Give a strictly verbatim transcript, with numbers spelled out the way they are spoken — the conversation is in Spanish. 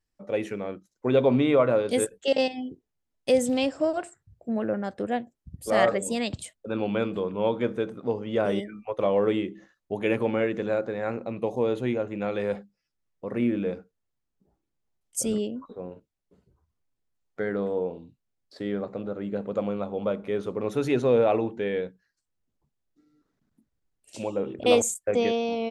tradicional. Porque ya comí varias veces, Es que es mejor como lo natural, o sea, claro, recién hecho. en el momento, no que te dos días ahí en Sí, el mostrador y vos querés comer y te tenés antojo de eso y al final es horrible. Tenés sí, razón. Pero sí, es bastante rica. Después también las bombas de queso. Pero no sé si eso es algo usted, como la, la bomba de Este, queso.